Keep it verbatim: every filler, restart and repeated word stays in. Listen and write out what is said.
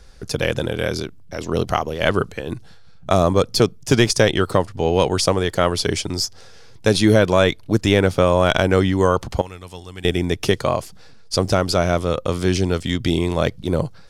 today than it has it has really probably ever been. Um, but to to the extent you're comfortable, what were some of the conversations that you had like with the N F L? I, I know you are a proponent of eliminating the kickoff. Sometimes I have a, a vision of you being like, you know,